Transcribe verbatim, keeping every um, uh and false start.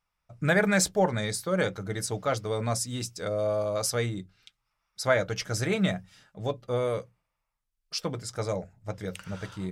Наверное, спорная история, как говорится, у каждого у нас есть э, свои, своя точка зрения. Вот э, что бы ты сказал в ответ на такие